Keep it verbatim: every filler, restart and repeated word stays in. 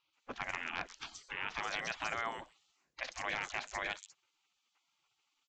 a tak dále. A já samozřejmě sleduju ty spolužáky a spolužáky.